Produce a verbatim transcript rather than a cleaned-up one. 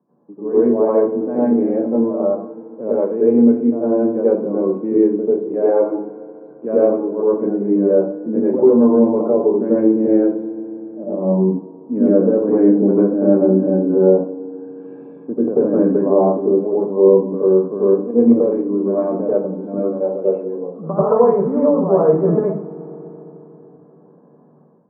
Great wife who sang the anthem uh, at our stadium a few times. Got to know kids, especially Gavin. Gavin was working in the, uh, in the equipment room a couple of training camps. Um, you know, definitely with us him, and, and uh, it's definitely a big loss for the sports world for, for anybody who was around Kevin just knows how special he was. By the way, it feels like, I think,